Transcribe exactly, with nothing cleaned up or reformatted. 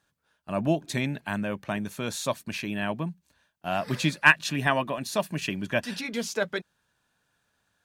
And I walked in and they were playing the first Soft Machine album, uh, which is actually how I got into Soft Machine. Was going, Did you just step in?